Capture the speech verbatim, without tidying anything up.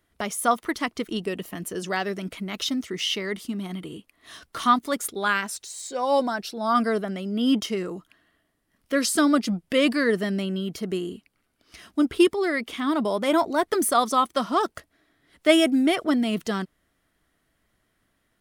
by self-protective ego defenses rather than connection through shared humanity. Conflicts last so much longer than they need to. They're so much bigger than they need to be. When people are accountable, they don't let themselves off the hook. They admit when they've done